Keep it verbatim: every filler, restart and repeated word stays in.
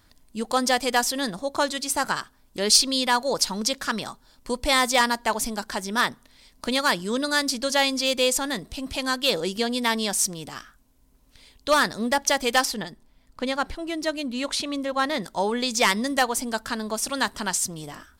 유권자 대다수는 호컬 주지사가 열심히 일하고 정직하며 부패하지 않았다고 생각하지만 그녀가 유능한 지도자인지에 대해서는 팽팽하게 의견이 나뉘었습니다. 또한 응답자 대다수는 그녀가 평균적인 뉴욕 시민들과는 어울리지 않는다고 생각하는 것으로 나타났습니다.